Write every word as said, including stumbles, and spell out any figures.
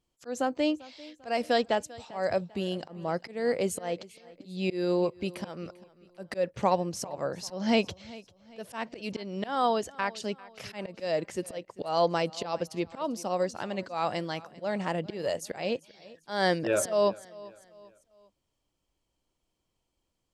for something, but I feel like that's part of being a marketer is like you become a good problem solver. So like the fact that you didn't know is actually kind of good because it's like, well, my job is to be a problem solver, so I'm going to go out and like learn how to do this, right? Um, yeah. So